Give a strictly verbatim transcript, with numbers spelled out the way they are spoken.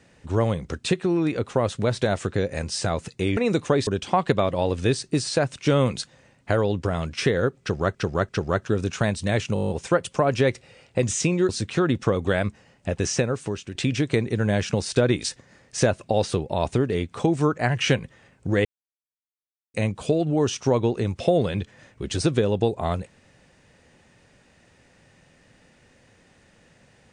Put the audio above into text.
growing, particularly across West Africa and South Asia. Joining the crisis to talk about all of this is Seth Jones, Harold Brown Chair, Director, Director, Director of the Transnational Threats Project and Senior Security Program at the Center for Strategic and International Studies. Seth also authored a Covert Action, Race and Cold War Struggle in Poland, which is available on